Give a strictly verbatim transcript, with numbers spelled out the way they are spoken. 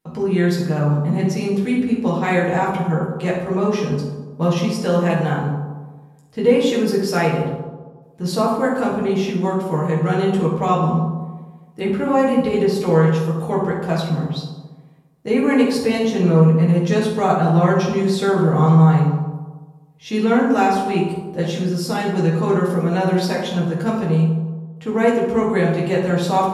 a couple years ago and had seen three people hired after her get promotions while she still had none. Today she was excited. The software company she worked for had run into a problem. They provided data storage for corporate customers. They were in expansion mode and had just brought a large new server online. She learned last week that she was assigned with a coder from another section of the company to write the program to get their software